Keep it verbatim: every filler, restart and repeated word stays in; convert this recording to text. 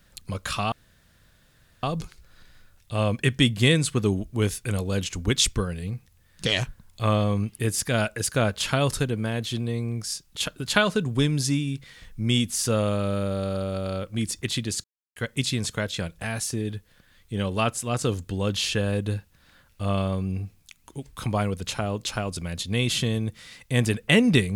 macabre. Um, it begins with a with an alleged witch burning. Yeah. Um, it's got it's got childhood imaginings, ch- the childhood whimsy meets uh meets itchy to scra- itchy and scratchy on acid. You know, lots lots of bloodshed, um, combined with the child child's imagination, and an ending